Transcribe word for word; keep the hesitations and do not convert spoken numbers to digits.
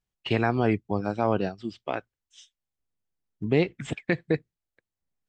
Que las mariposas saborean sus patas. ¿Ve?